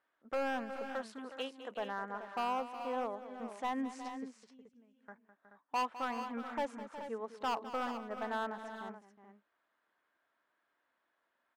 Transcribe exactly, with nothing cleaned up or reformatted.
Burns, the person who ate the banana, falls ill and sends to his cheesemaker, offering him presents if he will stop burning the banana skins.